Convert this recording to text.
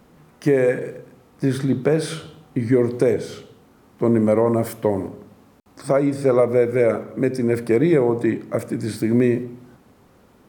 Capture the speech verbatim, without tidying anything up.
και τις λοιπές γιορτές των ημερών αυτών. Θα ήθελα βέβαια με την ευκαιρία ότι αυτή τη στιγμή